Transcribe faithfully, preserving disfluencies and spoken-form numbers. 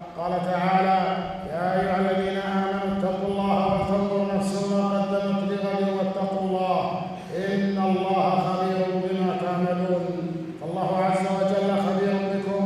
قال تعالى: يا أيها الذين آمنوا اتقوا الله ولتنظر نفس ما قدمت لغد واتقوا الله إن الله خبير بما تعملون. الله عز وجل خبير بكم